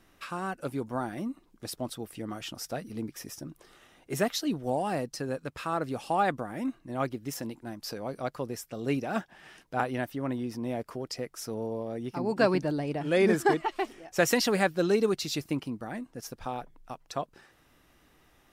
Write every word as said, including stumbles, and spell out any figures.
part of your brain responsible for your emotional state, your limbic system, is actually wired to the, the part of your higher brain, and I give this a nickname too. I, I call this the leader, but you know, if you want to use neocortex or you can... I will go with the leader. Leader's good. Yeah. So essentially we have the leader, which is your thinking brain. That's the part up top.